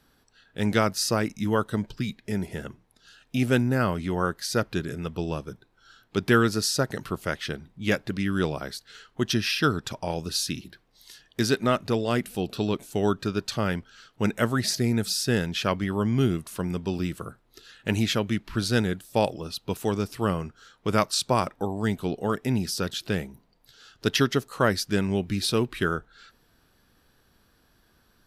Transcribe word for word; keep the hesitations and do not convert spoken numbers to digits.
In God's sight you are complete in him. Even now you are accepted in the Beloved. But there is a second perfection yet to be realized, which is sure to all the seed. Is it not delightful to look forward to the time when every stain of sin shall be removed from the believer, and he shall be presented faultless before the throne, without spot or wrinkle or any such thing? The church of Christ then will be so pure